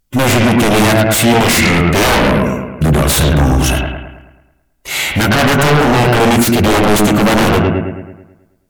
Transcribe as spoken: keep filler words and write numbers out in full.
Kněžovi přílišný pion, dodal se bouře. Na klaviaturu neklinicky diagnostikovaného